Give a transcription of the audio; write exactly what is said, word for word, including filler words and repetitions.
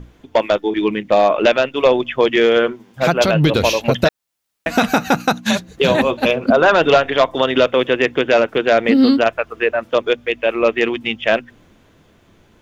jobban megújul, mint a Levendula, úgyhogy... Hát, hát csak büdös. Hát jó, oké. A Levendulánk is akkor van illata, hogy azért közel-közel mész mm-hmm. hozzá, tehát azért nem tudom, öt méterről azért úgy nincsen.